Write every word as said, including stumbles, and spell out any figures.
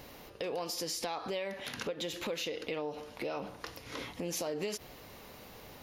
it wants to stop there, but just push it, it'll go. And slide this